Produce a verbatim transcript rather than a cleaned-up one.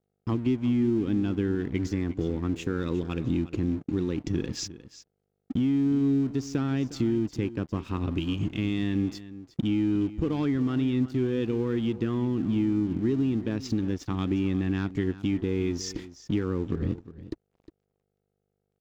I'll give you another example. I'm sure a lot of you can relate to this. You decide to take up a hobby and you put all your money into it, or you don't. You really invest into this hobby, and then after a few days, you're over it.